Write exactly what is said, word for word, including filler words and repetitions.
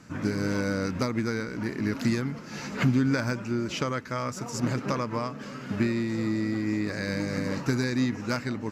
الدار البيضاء للقيم. الحمد لله هذه الشراكه ستسمح للطلبه بتدريب داخل